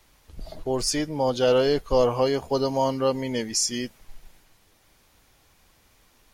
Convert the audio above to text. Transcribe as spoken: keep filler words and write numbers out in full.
پرسید ماجرای کارهای خودمان را می نویسید؟